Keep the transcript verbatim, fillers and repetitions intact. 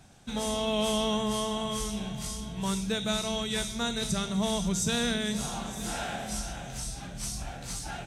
مانده برای من تنها حسین